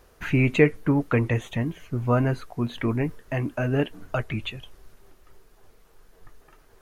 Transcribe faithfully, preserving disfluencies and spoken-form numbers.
Featured two contestants, one a school student and other a teacher.